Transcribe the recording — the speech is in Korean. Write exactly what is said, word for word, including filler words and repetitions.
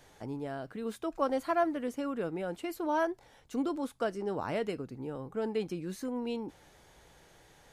아니냐. 그리고 수도권에 사람들을 세우려면 최소한 중도 보수까지는 와야 되거든요. 그런데 이제 유승민